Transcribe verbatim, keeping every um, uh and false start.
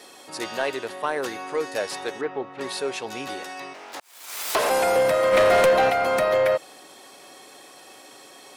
ignited a fiery protest that rippled through social media.